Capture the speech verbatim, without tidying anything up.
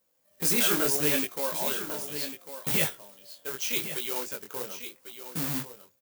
Because these should mostly end the core all your colonies. Yeah. They were cheap, yeah. but you always had the core of them. Cheap, but you always mm-hmm. had the core of them.